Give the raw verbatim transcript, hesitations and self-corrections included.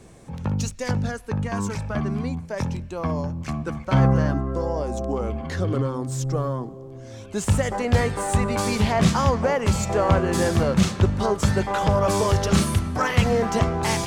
Just down past the gas works by the meat factory door, the Five Lamb Boys were coming on strong. The Saturday night city beat had already started, and the, the Pulse, the Corner Boys just sprang into action.